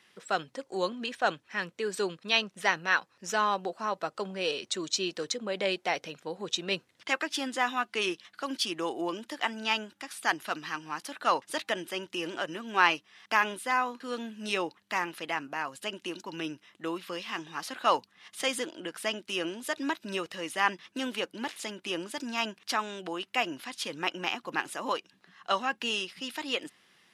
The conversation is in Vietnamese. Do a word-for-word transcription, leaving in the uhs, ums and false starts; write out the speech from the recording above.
thực phẩm, thức uống, mỹ phẩm, hàng tiêu dùng nhanh, giả mạo do Bộ Khoa học và Công nghệ chủ trì tổ chức mới đây tại thành phố Hồ Chí Minh. Theo các chuyên gia Hoa Kỳ, không chỉ đồ uống, thức ăn nhanh, các sản phẩm hàng hóa xuất khẩu rất cần danh tiếng ở nước ngoài. Càng giao thương nhiều, càng phải đảm bảo danh tiếng của mình đối với hàng hóa xuất khẩu. Xây dựng được danh tiếng rất mất nhiều thời gian, nhưng việc mất danh tiếng rất nhanh trong bối cảnh phát triển mạnh mẽ của mạng xã hội. Ở Hoa Kỳ, khi phát hiện